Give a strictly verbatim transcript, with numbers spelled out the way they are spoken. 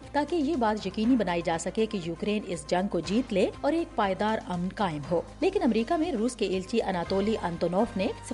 ताकि ये बात यकीनी बनाई जा सके कि यूक्रेन इस जंग को जीत ले और एक पायदार अमन कायम हो। लेकिन अमेरिका में रूस के एलची अनातोली अंतोनोव ने